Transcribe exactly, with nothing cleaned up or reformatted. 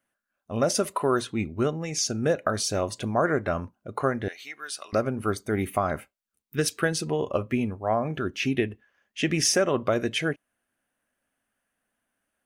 Unless, of course, we willingly submit ourselves to martyrdom according to Hebrews eleven verse thirty-five. This principle of being wronged or cheated should be settled by the church.